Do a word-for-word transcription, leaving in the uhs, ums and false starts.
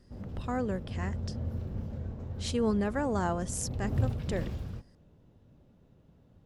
Parlor cat. She will never allow a speck of dirt